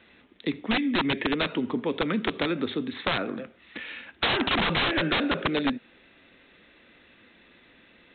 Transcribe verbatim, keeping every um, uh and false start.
e quindi mettere in atto un comportamento tale da soddisfarle, anche magari andando a penalizzare